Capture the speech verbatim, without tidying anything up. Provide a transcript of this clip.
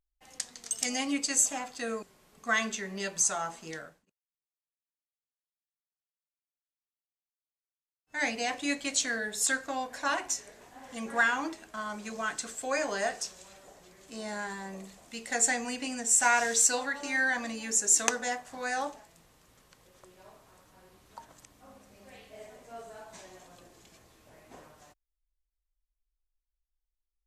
And then you just have to grind your nibs off here. Alright, after you get your circle cut and ground, um, you want to foil it. And because I'm leaving the solder silver here, I'm going to use a silverback foil.